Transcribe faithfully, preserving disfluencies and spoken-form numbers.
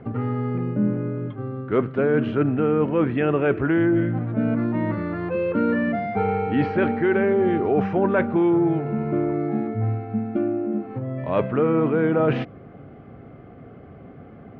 que peut-être je ne reviendrai plus. Il circulait au fond de la cour à pleurer la ch...